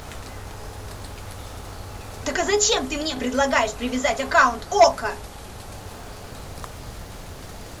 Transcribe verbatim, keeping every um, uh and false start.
Так а зачем ты мне предлагаешь привязать аккаунт Ока?